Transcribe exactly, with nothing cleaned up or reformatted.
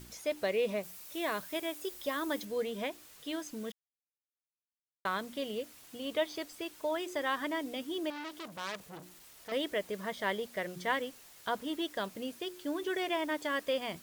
से परे है कि आखिर ऐसी क्या मजबूरी है कि उस मुश्किल काम के लिए लीडरशिप से कोई सराहना नहीं मिलने के बाद भी कई प्रतिभाशाली कर्मचारी अभी भी कंपनी से क्यों जुड़े रहना चाहते हैं।